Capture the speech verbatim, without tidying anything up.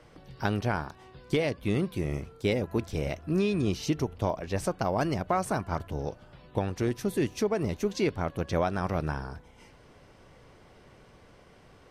앙자 게 듄듄 게 고케 니니 시죽토 레사타와네 바산 파르토 공주의 추수 초반에 죽지 파르토 제와 나로나